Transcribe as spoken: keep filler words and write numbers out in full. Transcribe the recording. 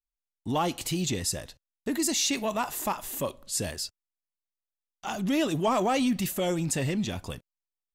Like T J said. Who gives a shit what that fat fuck says? Uh, really, why, why are you deferring to him, Jacqueline?